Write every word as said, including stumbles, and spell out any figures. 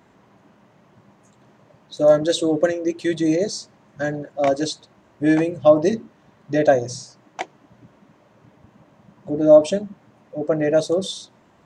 So I'm just opening the Q G S and uh, just viewing how the data is. Go to the option, open data source.